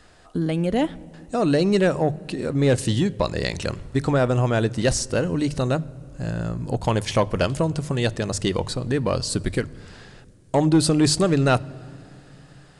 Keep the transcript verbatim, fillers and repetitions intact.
längre. Ja, längre och mer fördjupande egentligen. Vi kommer även ha med lite gäster och liknande. Och har ni förslag på den fronten får ni jättegärna skriva också. Det är bara superkul. Om du som lyssnar vill nät